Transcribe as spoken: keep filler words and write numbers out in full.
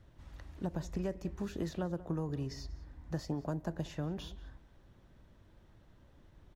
La pastilla tipus és la de color gris, de cinquanta caixons,